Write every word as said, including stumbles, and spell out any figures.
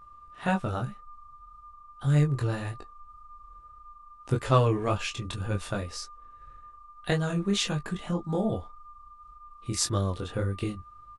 Have I? I am glad. The colour rushed into her face. And I wish I could help more. He smiled at her again.